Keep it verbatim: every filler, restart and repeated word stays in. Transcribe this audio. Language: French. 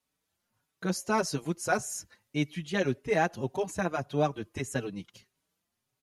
Kostas Voutsas étudia le théâtre au conservatoire de Thessalonique.